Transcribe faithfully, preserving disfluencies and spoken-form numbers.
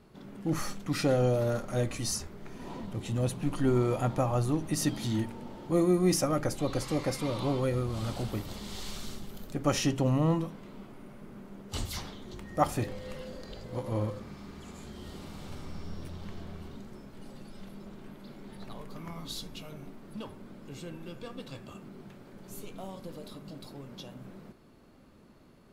Ouf, touche à, à la cuisse. Donc il ne reste plus que le, un parazo et c'est plié. Oui, oui, oui, ça va, casse-toi, casse-toi, casse-toi. Oui, oui, oui, on a compris. Fais pas chier ton monde. Parfait. Oh oh. On recommence, John. Non, je ne le permettrai pas. C'est hors de votre contrôle, John.